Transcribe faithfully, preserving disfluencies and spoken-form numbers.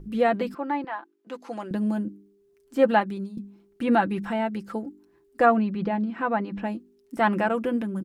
बियादैखौ नायना दुखु मोनदोंमोन जेब्ला बिनि बिमा बिफाया बिखौ गावनि बिदानि हाबानिफ्राय जानगाराव दोनदोंमोन।